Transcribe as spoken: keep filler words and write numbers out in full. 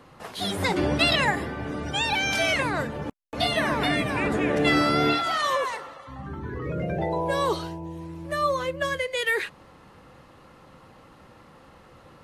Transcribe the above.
He's a knitter! Knitter! Knitter! No! No! No, I'm not a knitter!